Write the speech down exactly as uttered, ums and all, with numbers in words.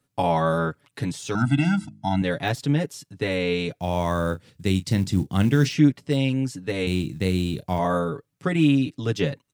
are conservative on their estimates. They are they tend to undershoot things. They they are pretty legit.